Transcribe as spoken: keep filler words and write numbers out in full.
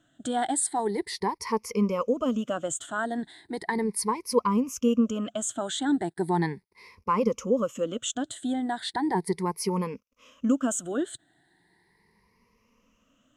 Der S V Lippstadt hat in der Oberliga Westfalen mit einem zwei zu eins gegen den S V Schermbeck gewonnen. Beide Tore für Lippstadt fielen nach Standardsituationen. Lukas Wulff